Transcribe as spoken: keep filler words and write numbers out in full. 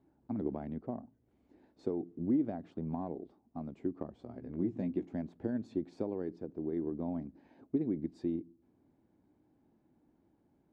I'm going to go buy a new car. So we've actually modeled on the TrueCar side, and we think if transparency accelerates at the way we're going, we think we could see